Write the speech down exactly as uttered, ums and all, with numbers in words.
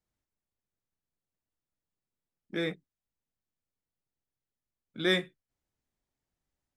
ليه؟ ليه؟